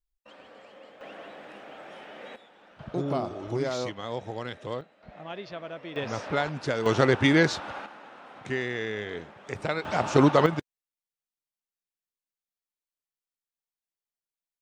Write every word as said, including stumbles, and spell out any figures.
Upa, uh, cuidado. Ojo con esto, ¿eh? Amarilla para Pires. Una plancha de González Pires que están absolutamente